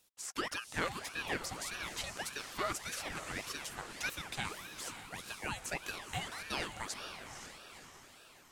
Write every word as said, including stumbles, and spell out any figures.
Sketch out times and see if she was the fastest in the races from different counties. With the right second and the numbers.